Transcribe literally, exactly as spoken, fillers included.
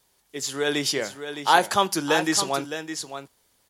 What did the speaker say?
It's really here. It's really here. I've come to learn I've this one. To learn this one.